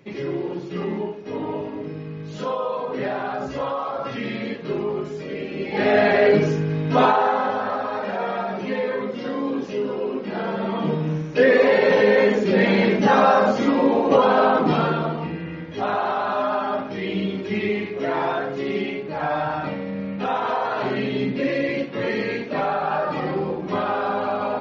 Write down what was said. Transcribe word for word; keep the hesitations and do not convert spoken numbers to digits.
Sobre as sortes dos fiéis, para que o justo não estenda sua mão, a fim de praticar a iniquidade.